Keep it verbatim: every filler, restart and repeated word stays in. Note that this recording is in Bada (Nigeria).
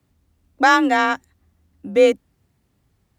bangga bet